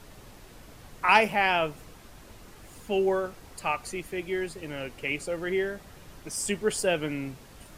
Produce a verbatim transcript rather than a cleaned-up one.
I have four Toxie figures in a case over here. The Super seven